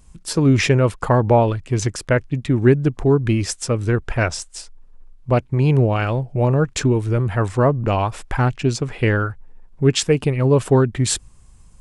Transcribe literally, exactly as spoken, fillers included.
solution of carbolic is expected to rid the poor beasts of their pests, but meanwhile one or two of them have rubbed off patches of hair which they can ill afford to spare.